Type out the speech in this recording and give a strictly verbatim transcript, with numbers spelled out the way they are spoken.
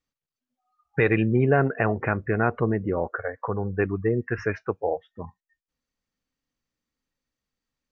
Per il Milan è un campionato mediocre, con un deludente sesto posto.